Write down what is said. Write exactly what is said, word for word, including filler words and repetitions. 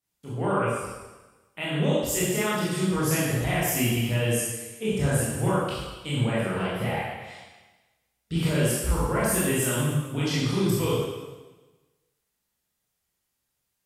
worth. And whoops, it's down to two percent capacity because it doesn't work in weather like that. Because progressivism, which includes both